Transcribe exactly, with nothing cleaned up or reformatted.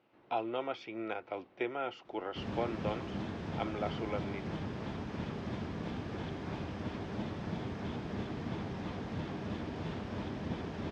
El nom assignat al tema es correspon, doncs, amb la solemnitat.